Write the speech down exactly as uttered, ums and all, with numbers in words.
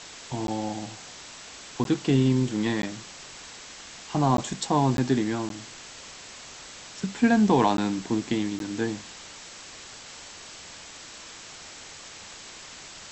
어, 보드게임 중에 하나 추천해드리면 스플렌더라는 보드게임이 있는데